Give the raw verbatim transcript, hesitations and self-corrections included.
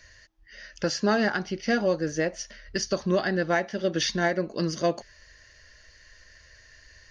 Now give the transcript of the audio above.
Das neue Antiterrorgesetz ist doch nur eine weitere Beschneidung unserer